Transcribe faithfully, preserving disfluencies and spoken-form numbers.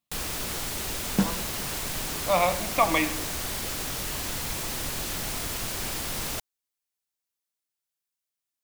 Aham, então, mas